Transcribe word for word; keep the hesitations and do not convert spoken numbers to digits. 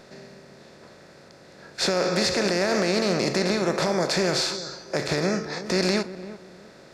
Så vi skal lære meningen i det liv, der kommer til os at kende. Det liv,